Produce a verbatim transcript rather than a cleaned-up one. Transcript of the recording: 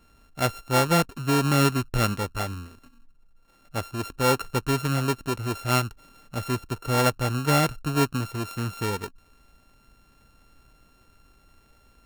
As for that, you may depend upon me. As he spoke, the prisoner lifted his hand as if to call upon God to witness his sincerity.